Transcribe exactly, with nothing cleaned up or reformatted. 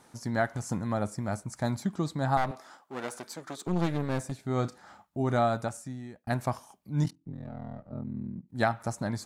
Sie merken das dann immer, dass sie meistens keinen Zyklus mehr haben oder dass der Zyklus unregelmäßig wird oder dass sie einfach nicht mehr, ähm, ja, dass dann eigentlich